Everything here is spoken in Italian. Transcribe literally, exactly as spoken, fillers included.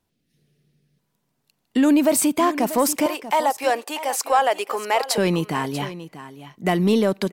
L'Università Ca' Foscari è la più antica scuola di commercio in Italia. Dal milleottocento